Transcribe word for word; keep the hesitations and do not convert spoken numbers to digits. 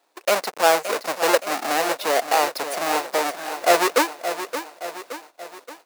Enterprise Development Manager at Timothy.